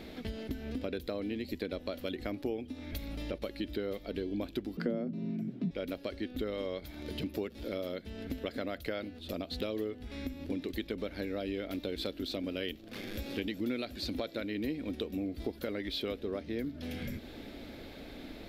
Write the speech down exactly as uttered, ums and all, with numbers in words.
Pada tahun ini kita dapat balik kampung, dapat kita ada rumah terbuka dan dapat kita jemput uh, rakan-rakan, sanak saudara untuk kita berhari raya antara satu sama lain. Jadi gunalah kesempatan ini untuk mengukuhkan lagi silaturahim